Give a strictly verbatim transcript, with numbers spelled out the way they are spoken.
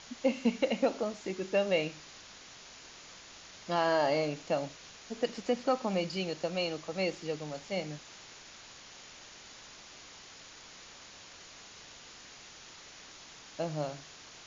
Eu consigo também. Ah, é, então. Você você ficou com medinho também no começo de algumas cenas? Aham.